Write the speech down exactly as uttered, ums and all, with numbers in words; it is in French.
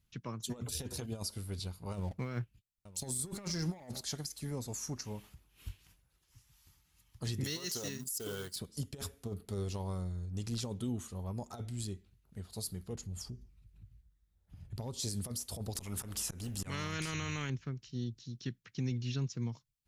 qui parle. Tu vois très très bien ce que je veux dire, vraiment. Ouais. Sans aucun jugement, hein, parce que chacun fait ce qu'il veut, on s'en fout, tu vois. J'ai des mais potes euh, qui sont hyper pop, genre euh, négligents de ouf, genre vraiment abusés. Mais pourtant c'est mes potes, je m'en fous. Et par contre chez une femme c'est trop important, genre une femme qui s'habille bien. Ouais, ouais non non non, une femme qui qui qui est, qui est négligente c'est mort.